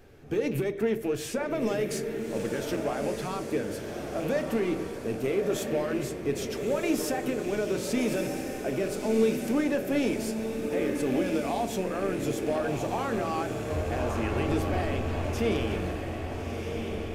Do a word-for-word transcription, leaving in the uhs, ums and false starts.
Big victory for Seven Lakes over district rival Tompkins. A victory that gave the Spartans its twenty-second win of the season against only three defeats. Hey, it's a win that also earns the Spartans our nod as the Allegiance Bank team